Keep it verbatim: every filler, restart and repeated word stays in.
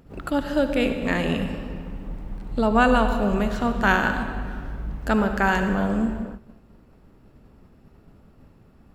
ก็เธอเก่งไงเราว่าเราคงไม่เข้าตากรรมการมั้ง